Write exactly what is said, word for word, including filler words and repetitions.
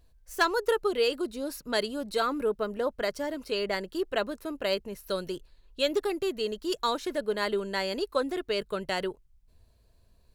సముద్రపు రేగు జ్యూస్ మరియు జామ్ రూపంలో ప్రచారం చేయడానికి ప్రభుత్వం ప్రయత్నిస్తోంది, ఎందుకంటే దీనికి ఔషధ గుణాలు ఉన్నాయని కొందరు పేర్కొంటారు.